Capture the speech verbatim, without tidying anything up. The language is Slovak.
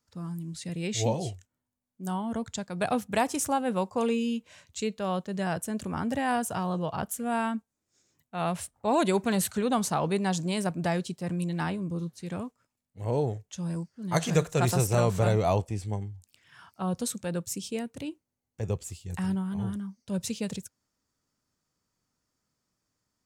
aktuálne musia riešiť. Wow. No, rok čaká. V Bratislave v okolí, či je to teda Centrum Andreas alebo Acva, v pohode úplne s kľudom sa objednáš dnes a dajú ti termín na jún budúci rok. Oh. Čo je úplne... Akí doktori sa zaoberajú autizmom? Uh, to sú pedopsychiatri. Pedopsychiatri. Áno, áno, oh. áno. To je psychiatrické.